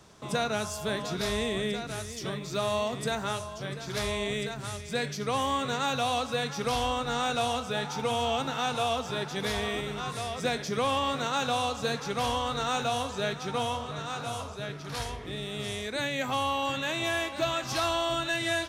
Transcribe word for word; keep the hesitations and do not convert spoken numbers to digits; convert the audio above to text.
تر از فکری چون ذات حق فکری ذکران علا ذکران علا ذکران علا ذکری ذکران علا ذکران علا ذکران علا ذکری ریحانه کاشانه